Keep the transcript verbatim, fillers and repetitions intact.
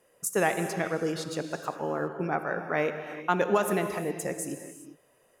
to that intimate relationship, the couple or whomever, right? Um, it wasn't intended to exceed